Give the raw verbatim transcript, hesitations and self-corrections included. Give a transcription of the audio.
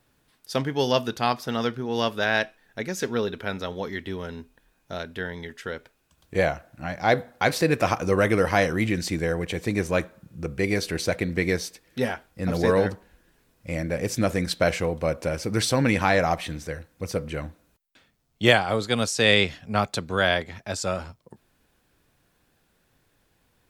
Some people love the Thompson, other people love that. I guess it really depends on what you're doing uh, during your trip. Yeah, I, I I've stayed at the the regular Hyatt Regency there, which I think is like the biggest or second biggest yeah, in I've the world, there. and uh, it's nothing special. But uh, so there's so many Hyatt options there. What's up, Joe? Yeah, I was gonna say, not to brag, as a